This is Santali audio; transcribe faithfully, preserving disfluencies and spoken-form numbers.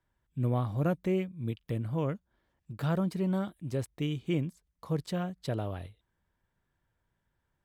ᱱᱚᱣᱟ ᱦᱚᱨᱟᱛᱮ ᱢᱤᱫᱴᱮᱱ ᱦᱚᱲ ᱜᱷᱟᱨᱚᱸᱡᱽ ᱨᱮᱱᱟᱜ ᱡᱟᱹᱥᱛᱤ ᱦᱤᱸᱥ ᱠᱷᱚᱨᱪᱟ ᱪᱟᱞᱟᱣᱟᱭ ᱾